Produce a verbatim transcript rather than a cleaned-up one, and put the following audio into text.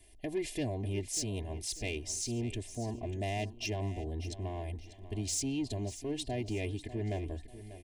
Every film he had seen on space seemed to form a mad jumble in his mind, but he seized on the first idea he could remember.